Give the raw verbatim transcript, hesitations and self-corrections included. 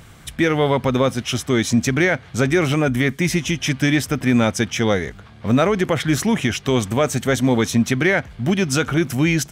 С первого по двадцать шестое сентября задержано две тысячи четыреста тринадцать человек. В народе пошли слухи, что с двадцать восьмого сентября будет закрыт выезд